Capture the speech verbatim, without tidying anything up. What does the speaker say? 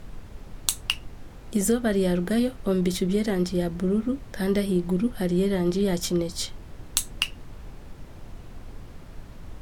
Izooba lyarugayo omu bicu by'erangi ya bururu kandi ahaiguru hariyo erangi ya kinekye.